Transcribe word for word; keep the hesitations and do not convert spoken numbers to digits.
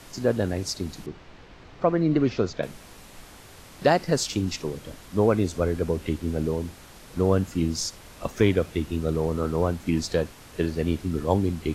Consider the nice thing to do from an individual standpoint. That has changed over time. No one is worried about taking a loan. No one feels afraid of taking a loan, or no one feels that there is anything wrong in taking